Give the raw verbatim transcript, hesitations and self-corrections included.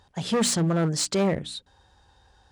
I hear someone on the stairs.